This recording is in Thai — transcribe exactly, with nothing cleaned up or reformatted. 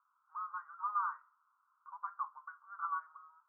มึงอายุเท่าไหร่เขาไปสองคนเป็นเพื่อนอะไรมึง